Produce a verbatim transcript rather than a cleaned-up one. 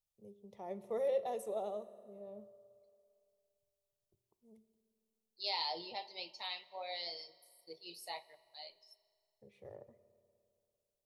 making time for it as well, you know. Yeah, you have to make time for it. It's a huge sacrifice. For sure.